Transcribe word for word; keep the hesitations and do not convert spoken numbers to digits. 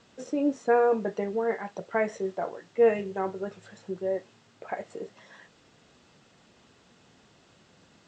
seen some, but they weren't at the prices that were good. You know, I was looking for some good prices.